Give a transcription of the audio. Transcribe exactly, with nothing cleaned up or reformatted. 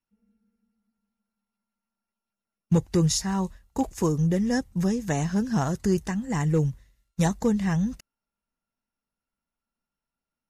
Một tuần sau, Cúc Phượng đến lớp với vẻ hớn hở tươi tắn lạ lùng. Nhỏ Côn hẳn